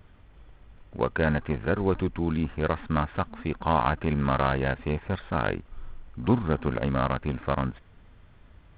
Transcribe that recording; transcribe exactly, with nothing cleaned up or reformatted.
وكانت الذروة توليه رسم سقف قاعة المرايا في فرساي، درة العمارة الفرنسية.